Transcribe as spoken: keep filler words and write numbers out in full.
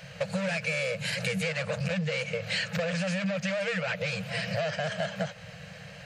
Locura que, que tiene, comprende. Por eso es el motivo de irme aquí.